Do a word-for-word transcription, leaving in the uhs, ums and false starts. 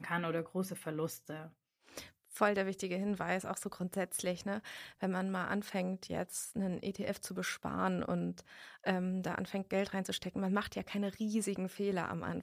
kann oder große Verluste. Voll der wichtige Hinweis, auch so grundsätzlich, ne? Wenn man mal anfängt, jetzt einen E T F zu besparen und ähm, da anfängt, Geld reinzustecken, man macht ja keine riesigen Fehler am Anfang.